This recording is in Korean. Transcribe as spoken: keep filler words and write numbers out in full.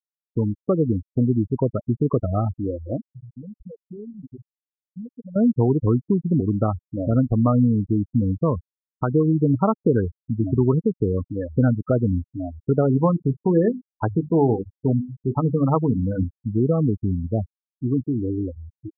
좀 추가적인 공부도 있을 거다, 있을 거다. 예. 겨울이 덜 추울지도 모른다. 네. 라는 전망이 이제 있으면서 가격이 좀 하락세를 이제 기록을 했었어요. 네. 지난주까지는. 네. 그러다가 이번 주 초에 다시 또 좀 상승을 하고 있는 이제 이러한 모습입니다. 이건 좀 여유가